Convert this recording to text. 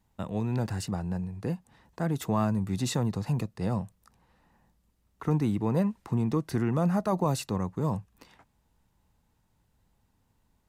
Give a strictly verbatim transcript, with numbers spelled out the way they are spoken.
어느 날 다시 만났는데 딸이 좋아하는 뮤지션이 더 생겼대요. 그런데 이번엔 본인도 들을만 하다고 하시더라고요.